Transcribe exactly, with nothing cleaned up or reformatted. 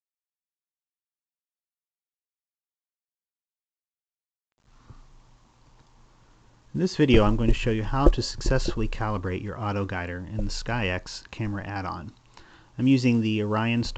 In this video I'm going to show you how to successfully calibrate your AutoGuider in the SkyX camera add-on. I'm using the Orion